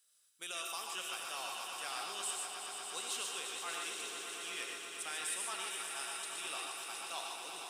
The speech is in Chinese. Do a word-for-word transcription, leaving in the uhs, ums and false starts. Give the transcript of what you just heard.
为了防止海盗绑架勒索，国际社会二零零九年一月在索马里海岸成立了海盗活动